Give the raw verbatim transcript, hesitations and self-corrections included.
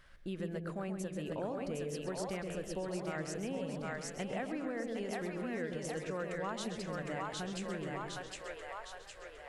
Even the coins of the old days were stamped with Bolivar's name, and everywhere he is revered as the George Washington of that country.